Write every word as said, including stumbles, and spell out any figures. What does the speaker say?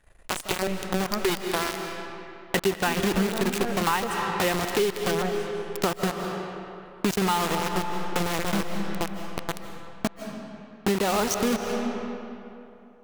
Sorry, jeg må nok ikke, at det er en helt kultur for mig, og jeg måske ikke havde stoppet lige så meget over for mig. Men der er også det,